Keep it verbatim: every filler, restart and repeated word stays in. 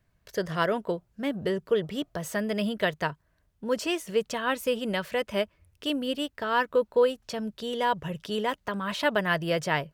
सुधारों को मैं बिल्कुल भी पसंद नहीं करता। मुझे इस विचार से ही नफरत है कि मेरी कार को कोई चमकीला भड़कीला तमाशा बना दिया जाए।